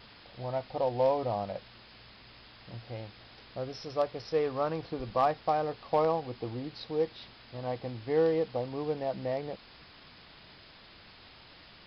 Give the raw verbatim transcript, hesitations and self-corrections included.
when I put a load on it. Okay. Now this is, like I say, running through the bifilar coil with the reed switch, and I can vary it by moving that magnet